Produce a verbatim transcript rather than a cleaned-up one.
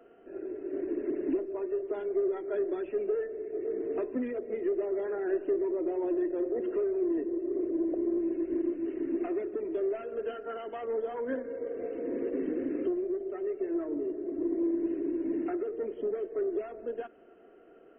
जब पाकिस्तान के इलाकाई बाशिंदे अपनी अपनी जुदागाना हैसियतों का दावा लेकर उठ खड़े होंगे, अगर तुम बंगाल में जाकर आबाद हो जाओगे तो हिंदुस्तानी कहलाओगे, अगर तुम सूबे पंजाब में जा